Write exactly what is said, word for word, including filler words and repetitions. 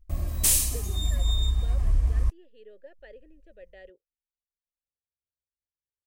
జాతీయ హీరోగా పరిగణించబడ్డారు.